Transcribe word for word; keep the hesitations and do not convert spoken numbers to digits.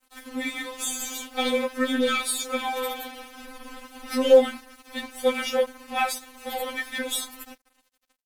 Reuse aluminum stone, drawn in Photoshop plastic for diffuse.